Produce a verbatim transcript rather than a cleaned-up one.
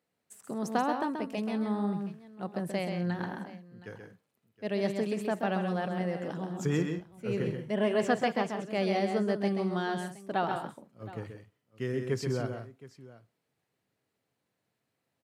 Como estaba tan pequeña, no, no pensé en nada. Okay. Pero ya estoy lista para mudarme de Oklahoma. ¿Sí? Sí, okay. de, de regreso a Texas, porque allá es donde tengo más trabajo. Okay. ¿Qué, qué ciudad?